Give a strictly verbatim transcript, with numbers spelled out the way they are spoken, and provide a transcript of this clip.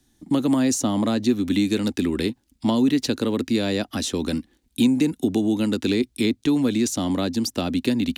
ാത്മകമായ സാമ്രാജ്യ വിപുലീകരണത്തിലൂടെ മൗര്യ ചക്രവർത്തിയായ അശോകൻ ഇന്ത്യൻ ഉപഭൂഖണ്ഡത്തിലെ ഏറ്റവും വലിയ സാമ്രാജ്യം സ്ഥാപിക്കാനിരിക്കുകയായിരുന്നു.